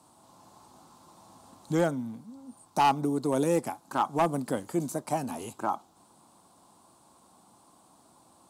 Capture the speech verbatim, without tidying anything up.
เรื่องตามดูตัวเลขอะว่ามันเกิดขึ้นสักแค่ไหนครับ